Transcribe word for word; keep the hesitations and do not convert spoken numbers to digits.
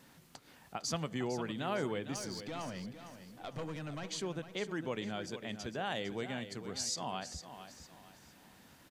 Uh, some of you already know where this is going, uh, but we're going to make sure that everybody knows it. And today we're going to recite